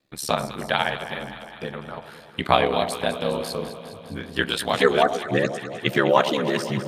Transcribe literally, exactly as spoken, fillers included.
son who died, and they don't know. You probably watched that though, so you're just watching. If you're watching this, if you're watching this, you